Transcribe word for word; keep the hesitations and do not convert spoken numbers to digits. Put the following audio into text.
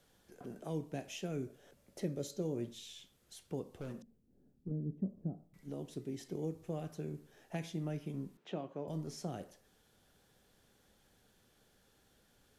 Old Bat Show timber storage spot point where the chopped up logs would be stored prior to actually making charcoal on the site.